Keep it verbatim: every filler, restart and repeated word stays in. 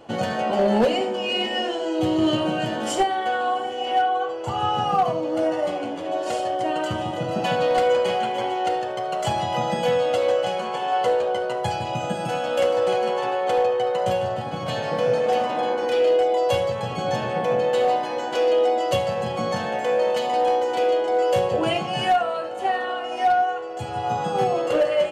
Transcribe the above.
When you tell you're always down, when you're down, you're always